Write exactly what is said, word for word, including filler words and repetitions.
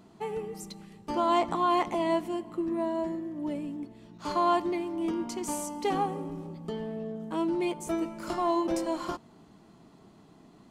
By our ever-growing, hardening into stone amidst the cold to